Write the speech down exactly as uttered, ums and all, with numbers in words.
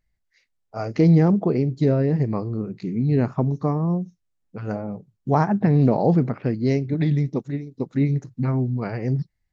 Ở cái nhóm của em chơi á, thì mọi người kiểu như là không có gọi là quá năng nổ về mặt thời gian, kiểu đi liên tục đi liên tục đi liên tục đâu, mà em